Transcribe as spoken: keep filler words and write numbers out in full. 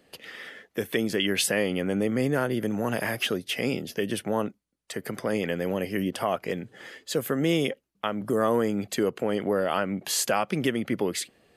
the things that you're saying, and then they may not even want to actually change. They just want to complain and they want to hear you talk. And so for me, I'm growing to a point where I'm stopping giving people excuses